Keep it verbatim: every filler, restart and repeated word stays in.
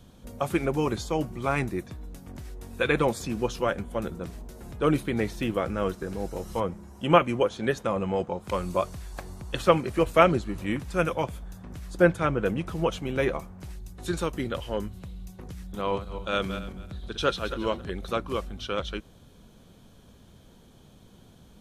I think the world is so blinded that they don't see what's right in front of them. The only thing they see right now is their mobile phone. You might be watching this now on a mobile phone, but if some, if your family's with you, turn it off. Spend time with them. You can watch me later. Since I've been at home, you know, um, um, the church I grew up in, because I grew up in church. I